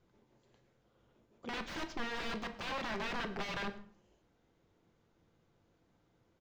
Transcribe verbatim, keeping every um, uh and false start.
включить мой детей равана гора